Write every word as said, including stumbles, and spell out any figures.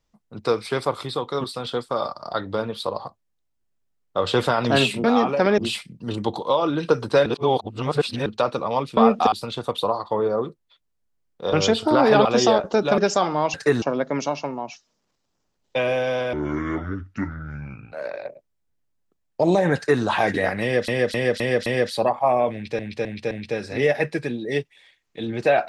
انت شايفها رخيصه وكده، بس انا شايفها عجباني بصراحه. او شايفها يعني يعني مش من تمانية اعلى، تمانية مش مش بكو... اه اللي انت اديتها لي هو خمسمية جنيه بتاعت الامالفي مع- بس انا شايفها بصراحه قويه قوي. انا آه شكلها شايفها حلو يعني تسعة عليا، لا تمانية تسعة من تقل. عشرة، لكن مش عشرة من عشرة. آه ممكن. آه والله ما تقل حاجه يعني، هي هي هي هي هي بصراحه ممتازه ممتازه ممتازه. هي حته الايه البتاع